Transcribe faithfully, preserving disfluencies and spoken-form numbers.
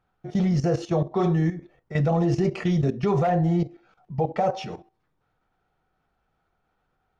L'utilisation connue est dans les écrits de Giovanni Boccaccio.